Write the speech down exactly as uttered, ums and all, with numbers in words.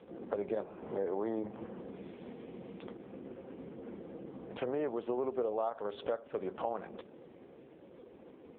but again, we, to me, it was a little bit of lack of respect for the opponent.